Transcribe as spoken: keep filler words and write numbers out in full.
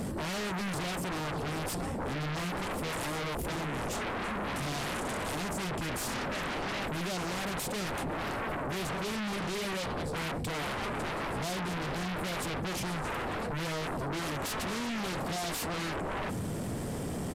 All of these ethanol plants in the market for our farmers. Uh, I think it's, we got a lot at stake. This green new deal that, that uh, Biden and the Democrats are pushing will be extremely costly